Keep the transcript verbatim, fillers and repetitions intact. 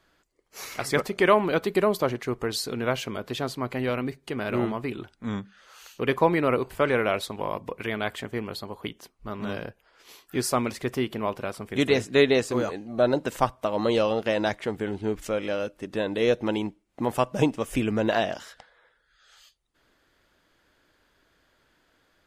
Alltså jag tycker om, jag tycker om Starship Troopers-universumet. Det känns som man kan göra mycket med det mm. om man vill. Mm. Och det kom ju några uppföljare där som var rena actionfilmer som var skit. Men mm. eh, just samhällskritiken och allt det där som finns. Det är det, det, är det som oh, ja. man inte fattar om man gör en ren actionfilm som uppföljare till den. Det är att man, in, man fattar inte vad filmen är.